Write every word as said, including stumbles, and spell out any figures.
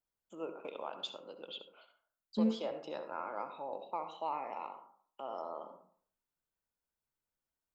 字可以完成的，就是做嗯甜点啊，然后画画呀，呃，